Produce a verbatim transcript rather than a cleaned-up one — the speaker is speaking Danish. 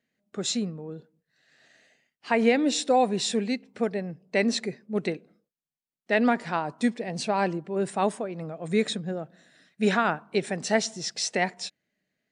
på sin måde. Herhjemme står vi solidt på den danske model. Danmark har dybt ansvarlige både fagforeninger og virksomheder. Vi har et fantastisk stærkt